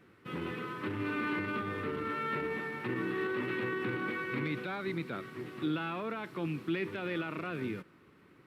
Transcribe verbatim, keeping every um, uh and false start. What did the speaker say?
Mitad y mitad. La hora completa de la radio.